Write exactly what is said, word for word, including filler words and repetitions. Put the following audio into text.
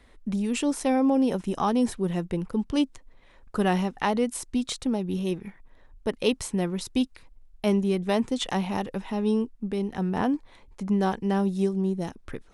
The usual ceremony of the audience would have been complete, could I have added speech to my behavior. But apes never speak, and the advantage I had of having been a man did not now yield me that privilege.